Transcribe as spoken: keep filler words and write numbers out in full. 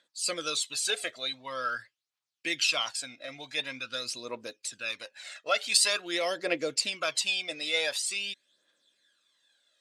Some of those specifically were big shocks, and, and we'll get into those a little bit today. But like you said, we are going to go team by team in the A F C.